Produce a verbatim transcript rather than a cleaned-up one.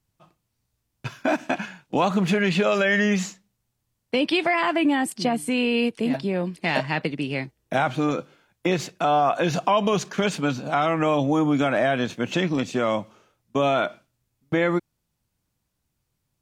Welcome to the show, ladies. Thank you for having us, Jesse. Thank yeah. you. Yeah, happy to be here. Absolutely. It's uh, it's almost Christmas. I don't know when we're going to add this particular show, but Merry